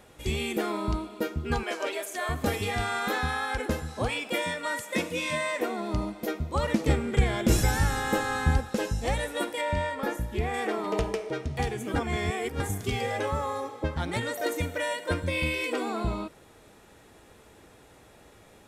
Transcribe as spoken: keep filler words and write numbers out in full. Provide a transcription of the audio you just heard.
Tino, no me vayas a fallar, hoy que más te quiero, porque en realidad eres lo que más quiero, eres lo que más quiero, anhelo estar siempre contigo.